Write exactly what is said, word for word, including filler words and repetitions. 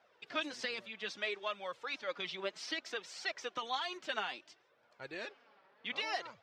You couldn't say if you just made one more free throw because you went six of six at the line tonight. I did? You did. Oh, wow.